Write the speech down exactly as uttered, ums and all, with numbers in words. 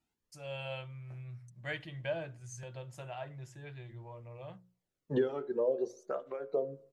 ähm, Breaking Bad ist ja dann seine eigene Serie geworden, oder? Ja, genau, das ist der Anwalt dann.